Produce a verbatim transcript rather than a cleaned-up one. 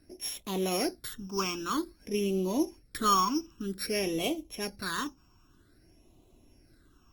alot, gweno, ring'o, tong', mchele, chapat.